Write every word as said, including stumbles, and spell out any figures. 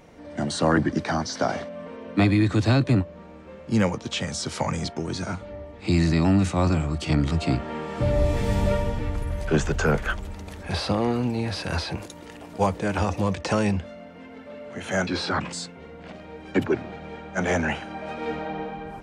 I'm sorry, but you can't stay. Maybe we could help him. You know what the chances of finding his boys are? He's the only father who came looking. Who's the Turk? Hassan the assassin. Wiped out half my battalion. We found your sons, Edward and Henry.